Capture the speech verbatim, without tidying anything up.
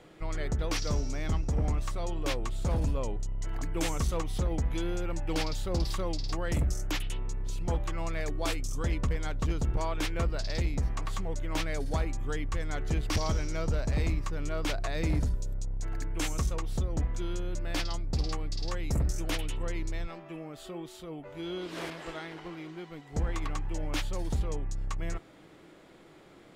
On that dodo, man, I'm going solo, solo. I'm doing so, so good, I'm doing so, so great. Smoking on that white grape and I just bought another ace. I'm smoking on that white grape and I just bought another ace, another ace. I'm doing so, so good, man, I'm doing great. I'm doing great, man, I'm doing so, so good, man, but I ain't really living great. I'm doing so, so, man.